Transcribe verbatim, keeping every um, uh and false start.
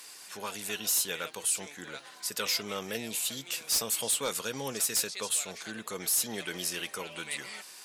pour arriver ici à la Portioncule. C'est un chemin magnifique. Saint François a vraiment laissé cette Portioncule comme signe de miséricorde de Dieu.